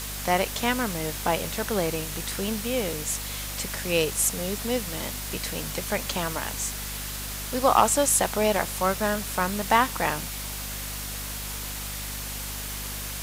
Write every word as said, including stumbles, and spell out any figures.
Static camera move by interpolating between views to create smooth movement between different cameras. We will also separate our foreground from the background.